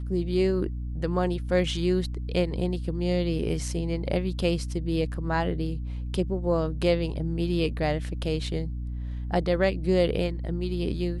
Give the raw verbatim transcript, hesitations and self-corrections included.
viewed, the money first used in any community is seen in every case to be a commodity capable of giving immediate gratification, a direct good in immediate use.